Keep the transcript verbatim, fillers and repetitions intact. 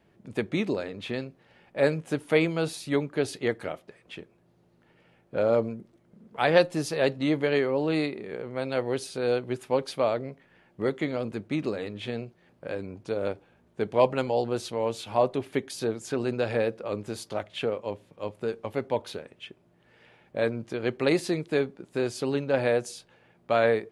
the Beetle engine and the famous Junkers aircraft engine. Um, I had this idea very early uh, when I was uh, with Volkswagen working on the Beetle engine, and uh, the problem always was how to fix the cylinder head on the structure of, of, the, of a Boxer engine. And replacing the, the cylinder heads by